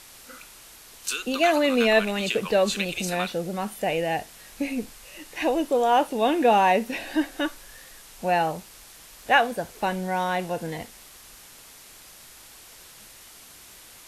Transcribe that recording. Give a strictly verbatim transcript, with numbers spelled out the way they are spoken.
You're going to win me over when you put dogs in your commercials, I must say that. That was the last one, guys. Well, that was a fun ride, wasn't it?